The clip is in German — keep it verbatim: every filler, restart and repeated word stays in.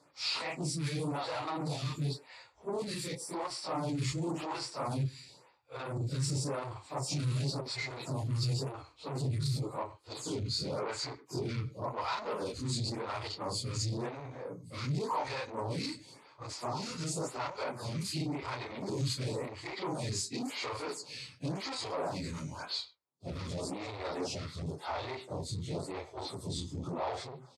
Schreckensmeldung nach der anderen mit hohen Infektionszahlen, mit hohen Todeszahlen. Ähm, das ist ja fast schon ein großer Zwischenweg, um solche, solche News zu bekommen. Das stimmt, ja. Es gibt äh, auch noch andere positive Nachrichten aus Brasilien. Äh, waren mir komplett neu. Und zwar, dass das Land beim Kampf gegen die Pandemie und bei der Entwicklung eines Impfstoffes eine Schlüsselrolle eingenommen hat. Da sind Brasilien ja sehr stark daran beteiligt, da sind ja sehr große Versuche gelaufen.